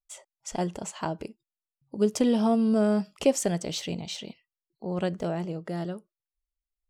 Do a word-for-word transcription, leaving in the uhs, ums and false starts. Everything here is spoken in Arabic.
سألت أصحابي وقلت لهم كيف سنة عشرين عشرين، وردوا علي وقالوا